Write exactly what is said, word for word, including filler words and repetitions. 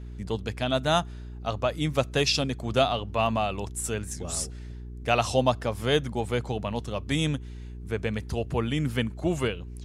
נדידות בקנדה, ארבעים ותשע נקודה ארבע מעלות צלזיוס. וואו. גל החום הכבד גובה קורבנות רבים, ובמטרופולין ונקובר,